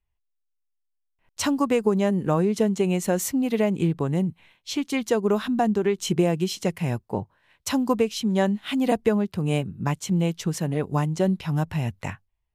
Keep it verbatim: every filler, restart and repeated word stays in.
천구백오 년 러일 전쟁에서 승리를 한 일본은 실질적으로 한반도를 지배하기 시작하였고 천구백십 년 한일합병을 통해 마침내 조선을 완전 병합하였다.